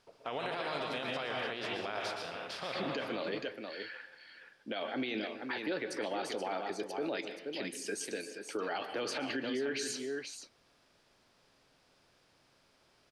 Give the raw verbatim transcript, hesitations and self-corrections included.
I wonder how long the vampire craze will last. Definitely, definitely. No, I mean, I, mean, I feel like it's going to last a while because it's been like it's been consistent throughout those hundred years.